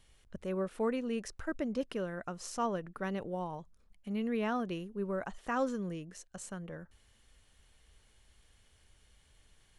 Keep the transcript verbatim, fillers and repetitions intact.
but they were forty leagues perpendicular of solid granite wall, and in reality we were a thousand leagues asunder.